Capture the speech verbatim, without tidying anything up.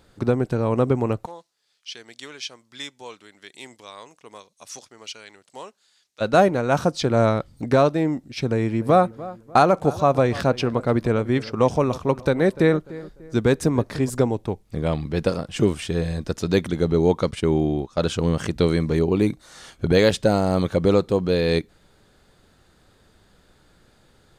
קודם יותר העונה במונקו, שהם הגיעו לשם בלי בולדווין ועם בראון, כלומר, הפוך ממה שראינו אתמול, ועדיין הלחץ של הגארדים של היריבה, על הכוכב האחד של מכבי תל אביב, שהוא לא יכול לחלוק את הנטל, זה בעצם מקריס גם אותו. גם, בטח, שוב, שאתה צודק לגבי ווקאפ, שהוא אחד השומרים הכי טובים ביורוליג, וברגע שאתה מקבל אותו ב...